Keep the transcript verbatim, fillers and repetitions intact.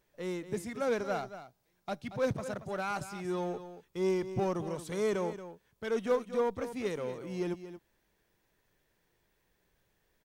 Eh, decir la verdad, aquí puedes pasar por ácido, eh, por grosero, pero yo, yo prefiero, y el...